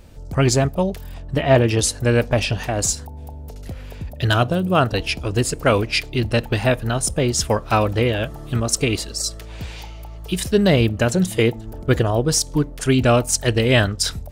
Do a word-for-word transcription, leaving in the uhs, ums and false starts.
For example, the allergies that the patient has. Another advantage of this approach is that we have enough space for our data in most cases. If the name doesn't fit, we can always put three dots at the end